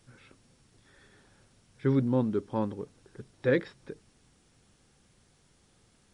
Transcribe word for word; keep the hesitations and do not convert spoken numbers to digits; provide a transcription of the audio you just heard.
Je vous demande de prendre le texte